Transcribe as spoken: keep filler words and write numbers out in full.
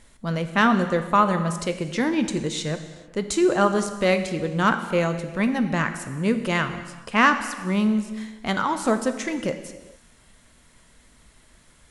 When they found that their father must take a journey to the ship, the two eldest begged he would not fail to bring them back some new gowns, caps, rings, and all sorts of trinkets.